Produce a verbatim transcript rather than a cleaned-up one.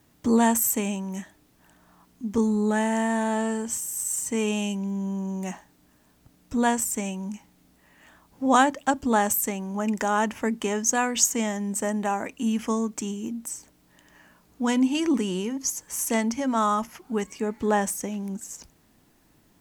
blessing, blessing, blessing. What a blessing when God forgives our sins and our evil deeds. When He leaves, send Him off with your blessings.